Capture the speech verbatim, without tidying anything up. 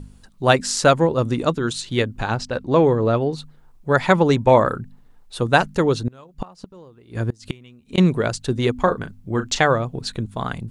like several of the others he had passed at lower levels, were heavily barred, so that there was no possibility of his gaining ingress to the apartment where Tara was confined.